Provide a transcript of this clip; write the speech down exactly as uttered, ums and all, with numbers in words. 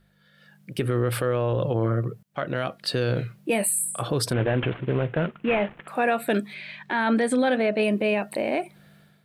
give a referral or partner up to yes. host an event or something like that? Yeah, quite often. Um, there's a lot of Airbnb up there.